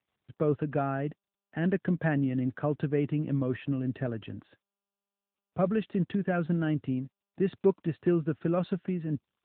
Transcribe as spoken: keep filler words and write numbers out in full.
is both a guide and a companion in cultivating emotional intelligence. Published in two thousand nineteen, this book distills the philosophies and